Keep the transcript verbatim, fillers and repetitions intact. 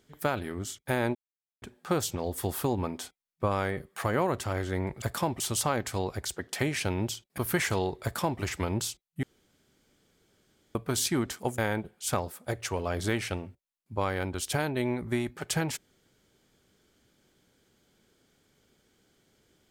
values, and personal fulfillment. By prioritizing societal expectations, official accomplishments, the pursuit of and self-actualization. By understanding the potential